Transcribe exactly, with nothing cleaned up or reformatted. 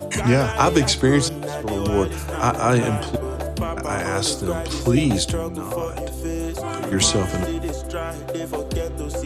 Yeah, I've experienced this, oh Lord. I, I implore, I ask them, please do not put yourself in